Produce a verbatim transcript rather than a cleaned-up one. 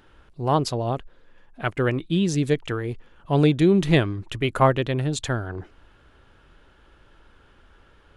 Lancelot, after an easy victory, only doomed him to be carted in his turn.